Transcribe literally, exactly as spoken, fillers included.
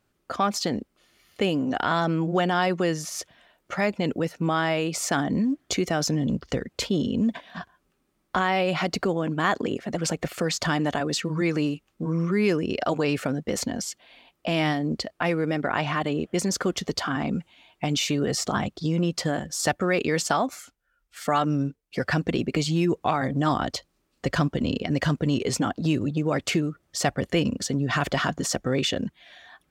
constant thing. Um, when I was pregnant with my son, two thousand thirteen, I had to go on mat leave. And that was like the first time that I was really, really away from the business. And I remember I had a business coach at the time, and she was like, you need to separate yourself from your company because you are not the company and the company is not you. You are two separate things and you have to have this separation.